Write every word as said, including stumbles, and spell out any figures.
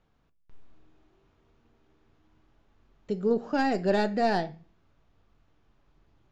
Ты глухая, города.